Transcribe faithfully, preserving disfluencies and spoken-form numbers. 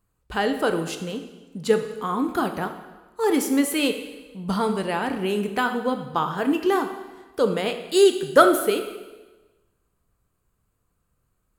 پھل فروش نے جب آم کاٹا اور اس میں سے بھونرا رینگتا ہوا باہر نکلا تو میں ایک دم سے